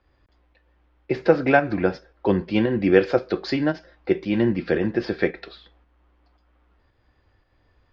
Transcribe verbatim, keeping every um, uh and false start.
Estas glándulas contienen diversas toxinas que tienen diferentes efectos.